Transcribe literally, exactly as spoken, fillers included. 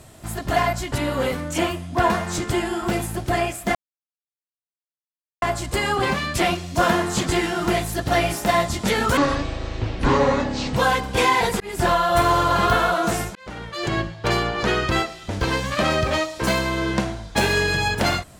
It's the Plat You Do It. Take what you do. It's the place that you do it. Take what you do. It's the place that you do it. What gets results?